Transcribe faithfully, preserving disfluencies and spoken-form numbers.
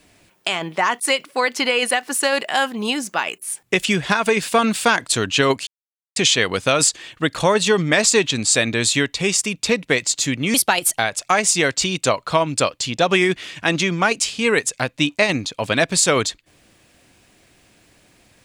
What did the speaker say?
And that's it for today's episode of News Bites. If you have a fun fact or joke to share with us, record your message and send us your tasty tidbits to newsbites at I C R T dot com dot T W, and you might hear it at the end of an episode.